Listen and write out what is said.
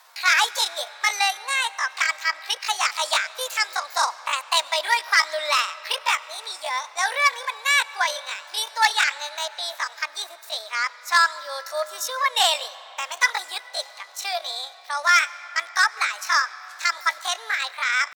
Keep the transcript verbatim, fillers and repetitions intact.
คล้ายจริงนี่มันเลยง่ายต่อการทำคลิปขยะขยะที่ทำส่งๆแต่เต็มไปด้วยความรุนแรงคลิปแบบนี้มีเยอะแล้วเรื่องนี้มันน่ากลัวยังไงมีตัวอย่างหนึ่งในปีสองพันยี่สิบสี่ครับช่อง ยูทูบ ที่ชื่อว่าเนลี่แต่ไม่ต้องไปยึดติดกับชื่อนี้เพราะว่ามันก๊อปหลายช่องทำคอนเทนต์ Minecraft